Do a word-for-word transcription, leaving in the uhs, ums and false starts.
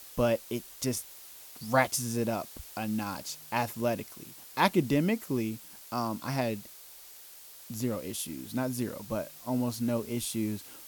but it just ratchets it up a notch athletically. Academically, um, I had zero issues, not zero, but almost no issues